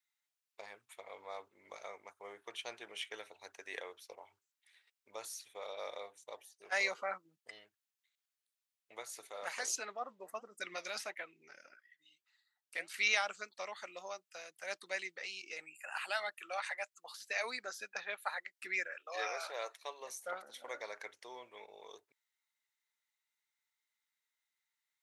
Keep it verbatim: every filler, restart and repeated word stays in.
فاهم؟ فما ما ما ما بيكونش عندي مشكلة في الحتّة دي أوي بصراحة. بس ف فبص ف أيوه فاهمك. إمم. بس ف ف باحس إن برضه فترة المدرسة كان يعني كان في عارف أنت روح اللي هو أنت أنت لا تبالي بأي يعني كان أحلامك اللي هو حاجات بسيطة أوي، بس أنت شايفها حاجات كبيرة، اللي يا هو باشا هتخلّص أنت تروح تتفرّج على كرتون و